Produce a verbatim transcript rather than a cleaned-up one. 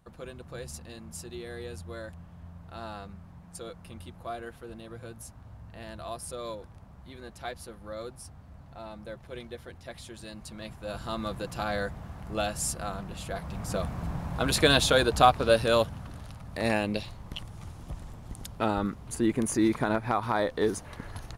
are put into place in city areas where um, so it can keep quieter for the neighborhoods, and also even the types of roads. Um, they're putting different textures in to make the hum of the tire less um, distracting. So I'm just going to show you the top of the hill, and um, so you can see kind of how high it is.